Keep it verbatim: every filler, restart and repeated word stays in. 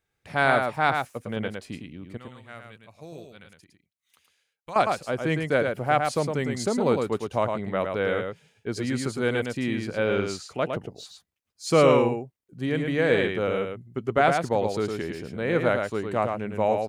have half of an N F T. You can only have a whole N F T. But I think that perhaps something similar to what you're talking about there is the use of the N F Ts as collectibles. So the N B A, the the Basketball Association, they have actually gotten involved